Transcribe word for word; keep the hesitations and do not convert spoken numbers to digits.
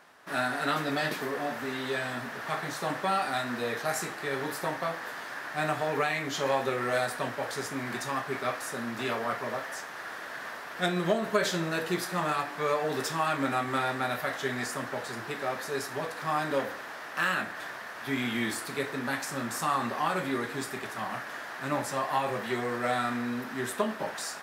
Uh, and I'm the mentor of the, uh, the Puck and Stomper and the classic uh, wood Stomper and a whole range of other uh, stomp boxes and guitar pickups and D I Y products. And one question that keeps coming up uh, all the time when I'm uh, manufacturing these stomp boxes and pickups is what kind of amp do you use to get the maximum sound out of your acoustic guitar and also out of your, um, your stomp box?